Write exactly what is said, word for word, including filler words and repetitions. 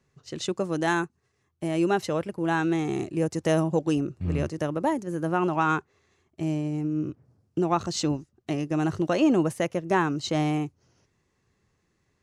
של שוק עבודה, היו מאפשרות לכולם להיות יותר הורים, ולהיות יותר בבית, וזה דבר נורא, נורא חשוב. גם אנחנו ראינו בסקר גם,